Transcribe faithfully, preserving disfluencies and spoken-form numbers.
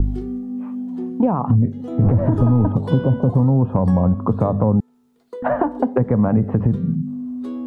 Jaa. Mikäs tässä on uusi, mikäs tässä on uusi homma nyt, kun sä oot on tekemään itsesi